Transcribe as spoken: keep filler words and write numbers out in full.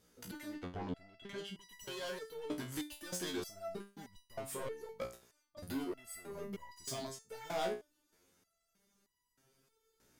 Du kan hitta på någonting, du kanske byter karriär helt och hållet. Det viktigaste är det som händer utanför jobbet. Att du och din fru har det bra tillsammans. Det här